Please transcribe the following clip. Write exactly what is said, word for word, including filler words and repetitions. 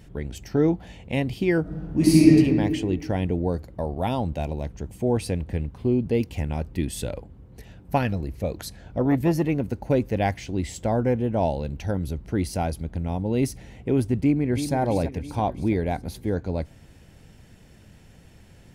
rings true, and here we see the team actually trying to work around that electric force and conclude they cannot do so. Finally, folks, a revisiting of the quake that actually started it all in terms of pre-seismic anomalies. It was the Demeter satellite that caught weird atmospheric electricity.